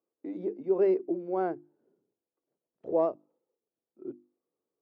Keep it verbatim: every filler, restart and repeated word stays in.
il y aurait au moins trois, euh,